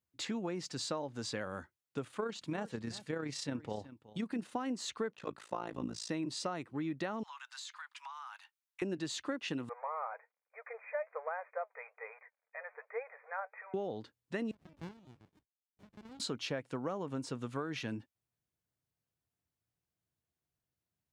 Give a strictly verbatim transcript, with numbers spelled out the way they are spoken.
Two ways to solve this error. The first method is very simple. You can find ScriptHook five on the same site where you downloaded the script mod. In the description of the mod, you can check the last update date, and if the date is not too old, then you also check the relevance of the version.